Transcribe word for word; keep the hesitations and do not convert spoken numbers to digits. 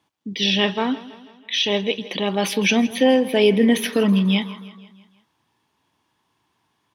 Drzewa, krzewy i trawa służące za jedyne schronienie.